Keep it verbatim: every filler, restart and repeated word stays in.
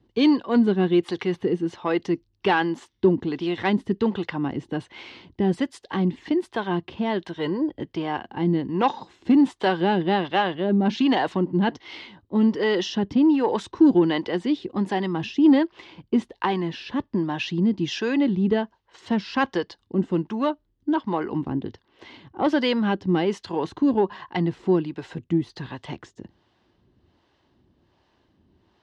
In unserer Rätselkiste ist es heute ganz dunkel. Die reinste Dunkelkammer ist das. Da sitzt ein finsterer Kerl drin, der eine noch finsterere Maschine erfunden hat. Und äh, Schatinio Oscuro nennt er sich. Und seine Maschine ist eine Schattenmaschine, die schöne Lieder verschattet und von Dur nach Moll umwandelt. Außerdem hat Maestro Oscuro eine Vorliebe für düstere Texte.